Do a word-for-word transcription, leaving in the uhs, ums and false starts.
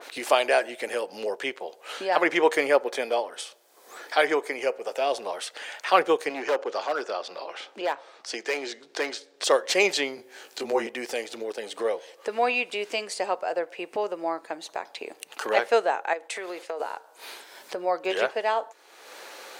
you find out you can help more people. Yeah. How many people can you help with ten dollars? How many people can you help with one thousand dollars? How many people can you help with one hundred thousand dollars? Yeah. See, things things start changing. The more you do things, the more things grow. The more you do things to help other people, the more it comes back to you. Correct. I feel that. I truly feel that. The more good yeah. you put out,